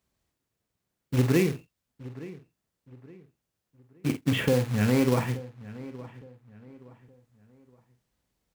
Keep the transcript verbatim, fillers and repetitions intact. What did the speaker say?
جبريل. جبريل. جبريل. مش فاهم يعني ايه الوحي. يعني ايه الوحي. يعني ايه الوحي. يعني ايه الوحي.